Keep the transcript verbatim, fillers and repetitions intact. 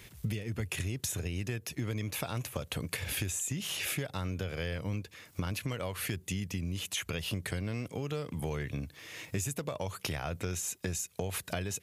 Wer über Krebs redet, übernimmt Verantwortung für sich, für andere und manchmal auch für die, die nicht sprechen können oder wollen. Es ist aber auch klar, dass es oft alles